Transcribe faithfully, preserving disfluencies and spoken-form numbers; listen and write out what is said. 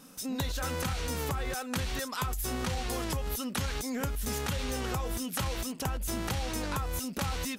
Nicht antanken, feiern mit dem Atzen-Logo. Schubsen, drücken, hüpfen, springen, raufen, saufen, tanzen, Bogen, Atzen, Party,